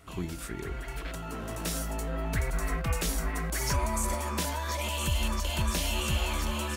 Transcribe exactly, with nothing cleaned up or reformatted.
queen for you.